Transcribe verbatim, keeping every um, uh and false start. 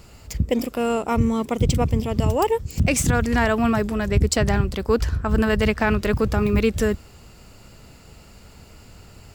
pentru că am participat pentru a doua oară. Extraordinară, mult mai bună decât cea de anul trecut, având în vedere că anul trecut am nimerit